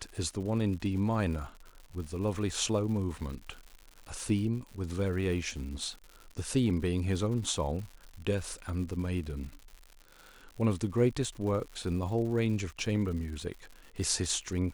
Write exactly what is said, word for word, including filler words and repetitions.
is the one in D minor, with the lovely slow movement, a theme with variations, the theme being his own song, Death and the Maiden. One of the greatest works in the whole range of chamber music is his string